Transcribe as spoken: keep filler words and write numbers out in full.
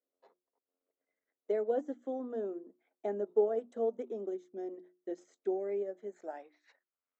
There was a full moon, and the boy told the Englishman the story of his life.